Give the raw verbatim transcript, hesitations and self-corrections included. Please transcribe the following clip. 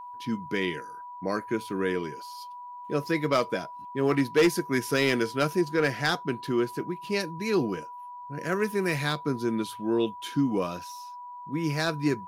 to bear. Marcus Aurelius. You know, think about that. You know, what he's basically saying is nothing's going to happen to us that we can't deal with. Everything that happens in this world to us, we have the